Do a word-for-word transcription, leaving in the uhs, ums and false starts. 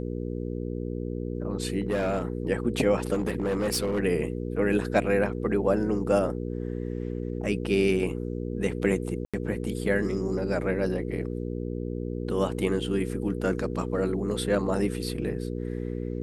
No, sí, ya, ya escuché bastantes memes sobre, sobre las carreras, pero igual nunca hay que despresti- desprestigiar ninguna carrera, ya que todas tienen su dificultad, capaz para algunos sean más difíciles